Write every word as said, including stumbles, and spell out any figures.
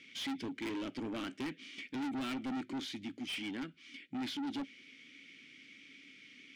sito che la trovate riguardano i corsi di cucina, ne sono già